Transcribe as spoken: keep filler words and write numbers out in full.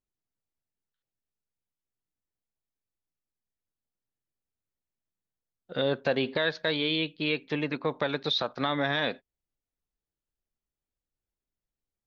अ, तरीका इसका यही है कि एक्चुअली देखो, पहले तो सतना में है।